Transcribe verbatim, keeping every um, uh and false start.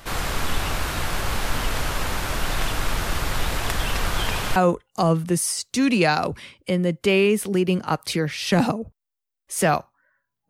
out of the studio in the days leading up to your show. So